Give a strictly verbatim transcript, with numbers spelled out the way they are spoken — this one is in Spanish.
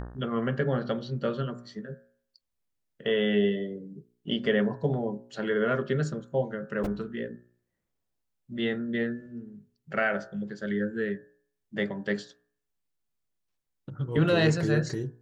Normalmente cuando estamos sentados en la oficina eh, y queremos como salir de la rutina, hacemos como que preguntas bien, bien, bien raras, como que salidas de, de contexto. Y Ok, una de ok, esas ok. es,